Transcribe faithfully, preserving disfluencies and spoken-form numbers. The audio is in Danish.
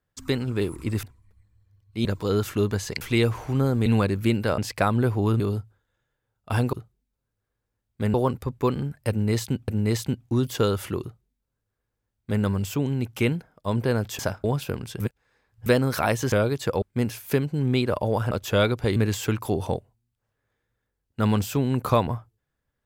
spindelvæv i det i der brede flodbassin. Flere hundrede meter nu er det vinter, og hans gamle hoved, og han går men rundt på bunden af den næsten, af den næsten udtørrede flod. Men når monsunen igen omdanner til sig oversvømmelse, vandet rejser tørke til over mindst femten meter over han og tørker på med det sølvgrå hår. Når monsunen kommer,